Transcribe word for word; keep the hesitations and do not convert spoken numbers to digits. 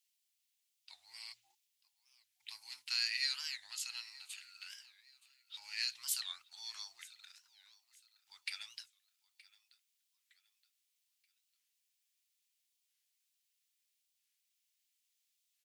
طب و طب وأنت إيه رأيك مثلًا في الهوايات مثلًا الكورة وال والكلام ده؟